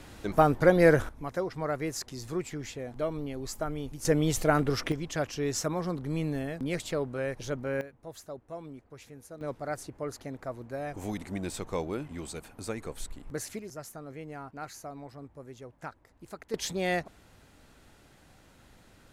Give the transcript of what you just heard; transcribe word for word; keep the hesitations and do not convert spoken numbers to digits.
Pan premier Mateusz Morawiecki zwrócił się do mnie ustami wiceministra Andruszkiewicza, czy samorząd gminy nie chciałby, żeby powstał pomnik poświęcony operacji polskiej N K W D. Wójt gminy Sokoły Józef Zajkowski. Bez chwili zastanowienia nasz samorząd powiedział tak. I faktycznie